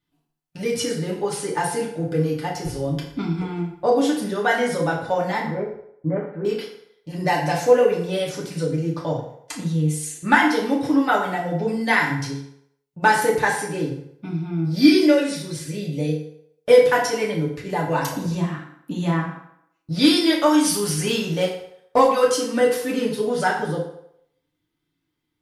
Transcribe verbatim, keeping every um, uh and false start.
lithi izwi lenkosi asilugubhe nezikhathi zonke okusho ukuthi njengoba lizoba khona next week the following year futhi lizobe likhona yes manje ukukhuluma wena ngobumnandi base phasikeni yini oyizuzile ephathelene nokuphila kwakho yeah yeah yini oyizuzile okuyothi makufika insuku zakho